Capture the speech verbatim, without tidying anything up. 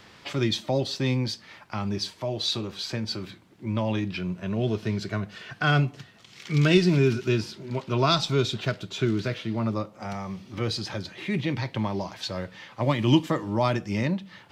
for these false things, um, this false sort of sense of knowledge and, and all the things that come in. Um, amazingly, there's, there's the last verse of chapter two is actually one of the um, verses has a huge impact on my life. So I want you to look for it right at the end.